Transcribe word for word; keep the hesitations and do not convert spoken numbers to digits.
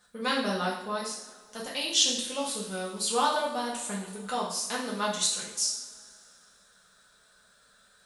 Remember, likewise, that the ancient philosopher was rather a bad friend of the gods and the magistrates.